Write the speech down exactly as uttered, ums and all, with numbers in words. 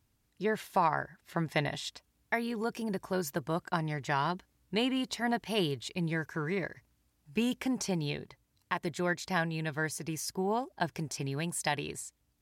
You're far from finished. Are you looking to close the book on your job? Maybe turn a page in your career? Be continued at the Georgetown University School of Continuing Studies.